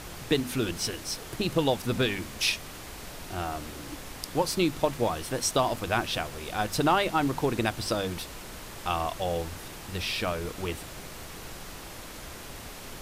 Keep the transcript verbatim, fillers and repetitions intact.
Binfluencers, people of the booch. Um, what's new pod-wise? Let's start off with that, shall we? Uh, tonight I'm recording an episode uh, of the show with